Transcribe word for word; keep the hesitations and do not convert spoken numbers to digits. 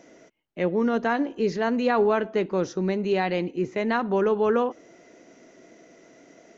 Egunotan Islandia uharteko sumendiaren izena bolo-bolo